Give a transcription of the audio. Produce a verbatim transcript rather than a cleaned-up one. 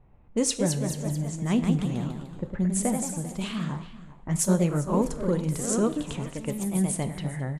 This rose was Miss Nightingale, the princess, was to have, and so they were both put into silver caskets and sent to her.